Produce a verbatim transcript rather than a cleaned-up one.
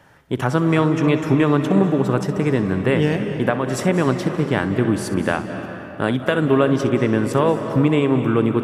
이 다섯 명 중에 두 명은 청문보고서가 채택이 됐는데 예. 이 나머지 세 명은 채택이 안 되고 있습니다. 아, 잇따른 논란이 제기되면서 국민의힘은 물론이고